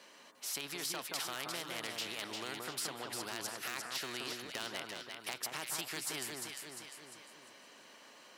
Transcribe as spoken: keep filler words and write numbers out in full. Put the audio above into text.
Save yourself time and energy and learn from someone who has actually done it. Expat Secrets is